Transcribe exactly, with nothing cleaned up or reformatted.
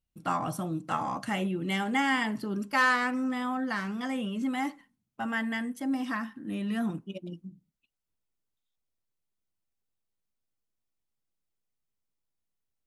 ต่อส่งต่อใครอยู่แนวหน้าศูนย์กลางแนวหลังอะไรอย่างนี้ใช่ไหมประมาณนั้นใช่ไหมคะในเรื่องของเกม